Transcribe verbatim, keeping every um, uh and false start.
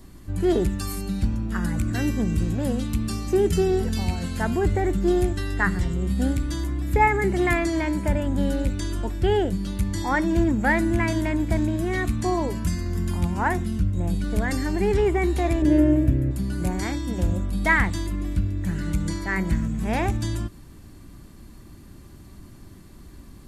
Kids, आज हम हिंदी में चींटी और कबूतर की कहानी की सेवंथ लाइन लर्न करेंगे। Okay, only one line learn करनी है आपको और नेक्स्ट वन हम रिवीजन करेंगे। Then let's start. कहानी का नाम है